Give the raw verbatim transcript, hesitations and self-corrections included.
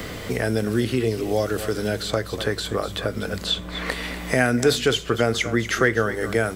and then reheating the water for the next cycle takes about ten minutes. And this just prevents re-triggering again.